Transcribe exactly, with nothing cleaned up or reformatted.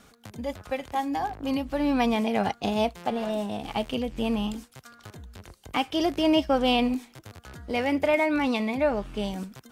Despertando, vine por mi mañanero. ¡Épale! Aquí lo tiene. Aquí lo tiene, joven. ¿Le va a entrar al mañanero o qué?